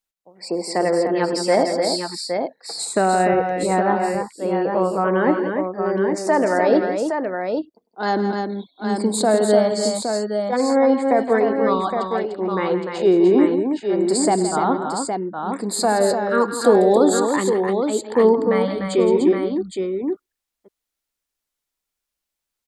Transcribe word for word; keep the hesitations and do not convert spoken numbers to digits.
obviously the celery and the other six. The other six. So yeah, that's the oregano. And the celery. Celery. Um, um, you can sow this, sow this January, February, March, April, May, June, and December. December. You can sow outdoors and April, May, June. June.